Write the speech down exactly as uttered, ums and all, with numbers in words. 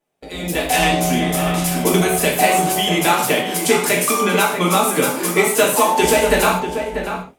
In der Entry und du bist zerfessen wie die Nacht, ey. Shit, trägst du ne Nacken und Maske. Ist das optisch echt der Nacht?